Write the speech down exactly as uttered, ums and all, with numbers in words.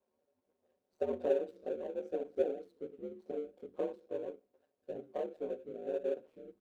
Sometimes another thing first would lead to postpone and ultimately murder